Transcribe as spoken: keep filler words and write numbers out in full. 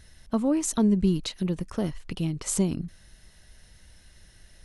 A voice on the beach under the cliff began to sing.